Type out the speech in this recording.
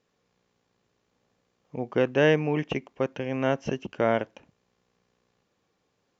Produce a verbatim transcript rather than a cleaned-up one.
угадай мультик по тринадцать карт